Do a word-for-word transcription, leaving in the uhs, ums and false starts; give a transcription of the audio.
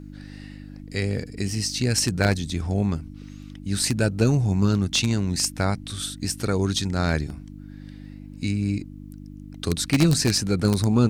É, existia a cidade de Roma e o cidadão romano tinha um status extraordinário. E todos queriam ser cidadãos romanos.